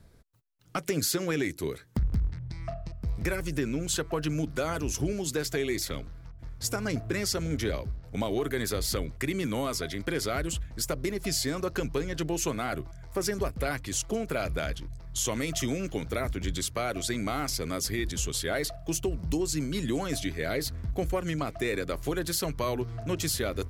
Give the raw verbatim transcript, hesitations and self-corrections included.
Atenção, eleitor! Grave denúncia pode mudar os rumos desta eleição. Está na imprensa mundial. Uma organização criminosa de empresários está beneficiando a campanha de Bolsonaro, fazendo ataques contra Haddad. Somente um contrato de disparos em massa nas redes sociais custou doze milhões de reais, conforme matéria da Folha de São Paulo, noticiada